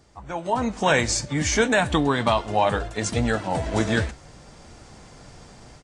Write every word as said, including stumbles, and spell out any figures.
The one place you shouldn't have to worry about water is in your home with your